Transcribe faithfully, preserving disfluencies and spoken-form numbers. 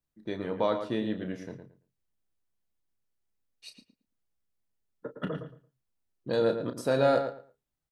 Deniyor. Bakiye gibi düşün. İşte, evet mesela